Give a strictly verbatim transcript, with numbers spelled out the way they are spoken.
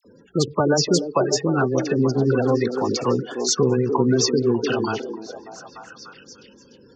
Los palacios parecen haber tenido un grado de control sobre el comercio de ultramar.